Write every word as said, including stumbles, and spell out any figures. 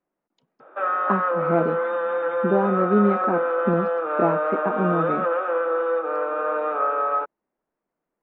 Ach, Harry, byla nevím jaká ctnost v práci a únavě.